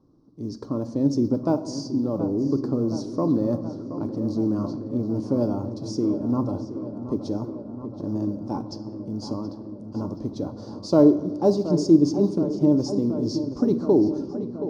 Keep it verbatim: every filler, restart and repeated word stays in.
is kind of fancy, but that's not all, because from there I can zoom out even further to see another picture, and then that inside another picture. So as you can see, this infinite canvas thing is pretty cool.